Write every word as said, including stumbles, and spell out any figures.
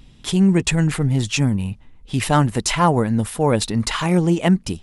King returned from his journey. He found the tower in the forest entirely empty.